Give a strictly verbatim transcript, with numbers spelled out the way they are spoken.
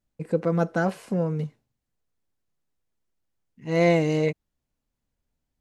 Fica pra matar a fome. É, é.